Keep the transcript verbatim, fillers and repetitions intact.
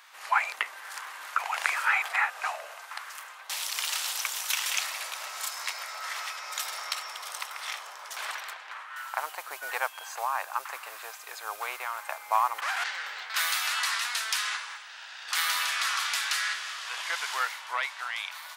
White going behind that knoll. I don't think we can get up the slide. I'm thinking just, is there a way down at that bottom? The strip is where it's bright green.